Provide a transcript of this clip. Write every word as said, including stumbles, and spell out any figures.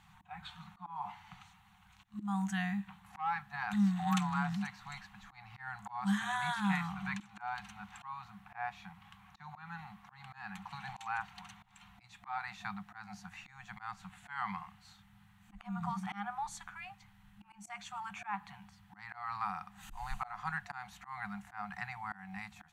Thanks for the call. Mulder. Five deaths, mm. four in the last six weeks between here and Boston. Wow. In each case, the victim dies in the throes of passion. Two women and three men, including the last one. Each body showed the presence of huge amounts of pheromones. The chemicals animals secrete? You mean sexual attractants? Radar love. Only about a hundred times stronger than found anywhere in nature.